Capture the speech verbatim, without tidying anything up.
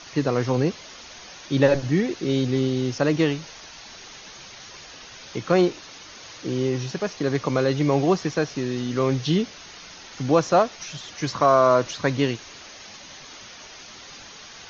dans la journée. Il a bu et il est, ça l'a guéri. Et quand il, et je sais pas ce qu'il avait comme maladie, mais en gros c'est ça, ils l'ont dit, tu bois ça, tu, tu seras, tu seras guéri.